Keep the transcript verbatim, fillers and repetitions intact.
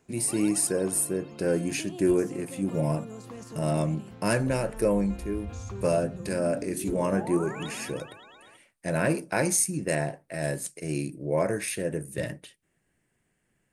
C D C says that uh, you should do it if you want. Um, I'm not going to, but uh, if you want to do it, you should. And I, I see that as a watershed event